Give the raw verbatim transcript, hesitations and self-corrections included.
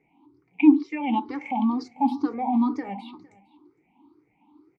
culture et la performance constamment en interaction.